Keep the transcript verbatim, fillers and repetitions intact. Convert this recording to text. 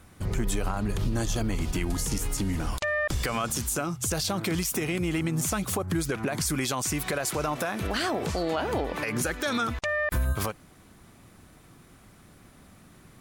plus durable n'a jamais été aussi stimulant. Comment tu te sens? Sachant que Listerine élimine cinq fois plus de plaques sous les gencives que la soie dentaire? Wow! Wow! Exactement! Votre